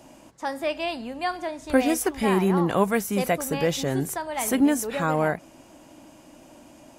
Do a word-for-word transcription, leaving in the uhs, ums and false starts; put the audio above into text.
Participating in overseas exhibitions signals power